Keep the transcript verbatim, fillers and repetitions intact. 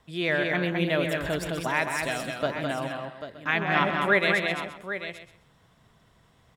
year. year. I mean, we know it's post-Gladstone, but, you know, I'm not British. British.